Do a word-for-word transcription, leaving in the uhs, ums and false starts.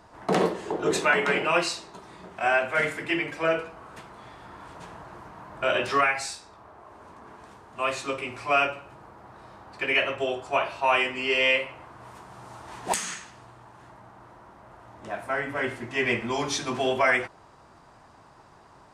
Looks very, very nice. Uh, very forgiving club. Uh, address. Nice looking club. It's going to get the ball quite high in the air. Yeah, very, very forgiving. Launching the ball very